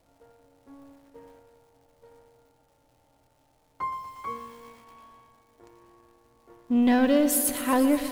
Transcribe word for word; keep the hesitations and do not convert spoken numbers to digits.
Notice how your